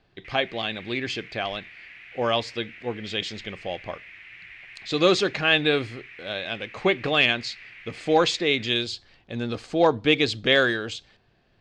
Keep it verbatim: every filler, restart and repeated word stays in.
a pipeline of leadership talent, or else the organization is going to fall apart. So those are kind of, uh, at a quick glance, the four stages and then the four biggest barriers